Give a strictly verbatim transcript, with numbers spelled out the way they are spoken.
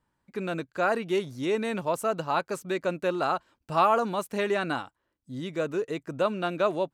ನನ್ ಕಾರಿಗೆ ಏನೇನ್ ಹೊಸಾದ್ ಹಾಕಸ್ಬೇಕಂತೆಲ್ಲಾ ಭಾಳ ಮಸ್ತ್ ಹೇಳ್ಯಾನ, ಈಗ್ ಅದ್ ಏಕ್ದಂ ನಂಗ ಒಪ್ಪ್.